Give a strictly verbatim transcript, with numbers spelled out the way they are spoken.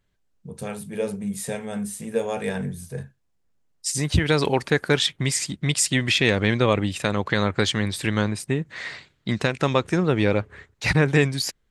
Bu tarz biraz bilgisayar mühendisliği de var yani bizde. Sizinki biraz ortaya karışık mix, mix gibi bir şey ya. Benim de var bir iki tane okuyan arkadaşım endüstri mühendisliği. İnternetten baktım da bir ara. Genelde endüstri